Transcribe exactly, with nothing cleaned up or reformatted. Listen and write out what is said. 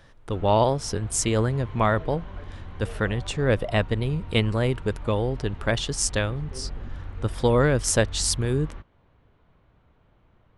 the walls and ceiling of marble, the furniture of ebony inlaid with gold and precious stones, the floor of such smooth